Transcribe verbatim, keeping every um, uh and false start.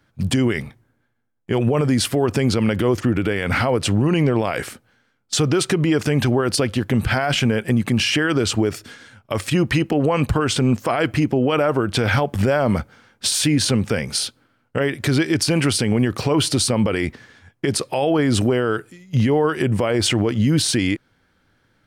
doing. You know, one of these four things I'm going to go through today and how it's ruining their life. So this could be a thing to where it's like you're compassionate and you can share this with a few people, one person, five people, whatever, to help them see some things, right? Because it's interesting when you're close to somebody, it's always where your advice or what you see